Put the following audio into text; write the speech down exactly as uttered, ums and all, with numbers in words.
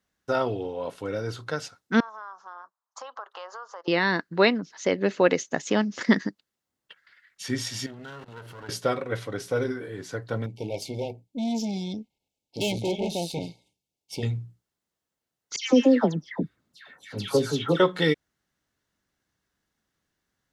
o afuera de su casa. Ujú, ujú. Sí, porque eso sería, bueno, hacer reforestación. Sí, sí, sí, una reforestar reforestar, eh, exactamente la ciudad. Ujú. Y Entonces, bueno, entonces sí, así. sí. Sí, dígame. Entonces, yo creo que